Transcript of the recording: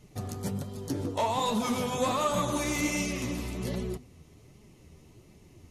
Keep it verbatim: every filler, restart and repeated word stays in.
All who are weak